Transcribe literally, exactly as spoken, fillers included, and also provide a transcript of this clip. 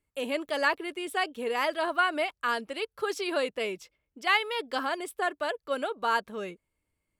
एहन कलाकृतिसँ घेरायल रहबामे आन्तरिक खुशी होइत अछि जाहिमे गहन स्तर पर कोनो बात होय।